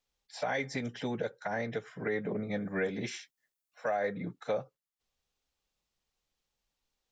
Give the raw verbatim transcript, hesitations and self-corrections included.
Sides include a kind of red onion relish, fried yuca.